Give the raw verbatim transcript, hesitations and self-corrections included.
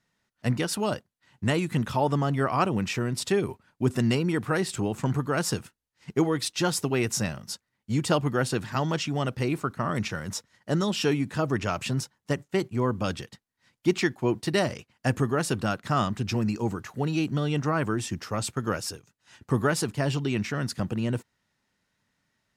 And guess what? Now you can call them on your auto insurance too with the Name Your Price tool from Progressive. It works just the way it sounds. You tell Progressive how much you want to pay for car insurance, and they'll show you coverage options that fit your budget. Get your quote today at Progressive dot com to join the over twenty-eight million drivers who trust Progressive. Progressive Casualty Insurance Company and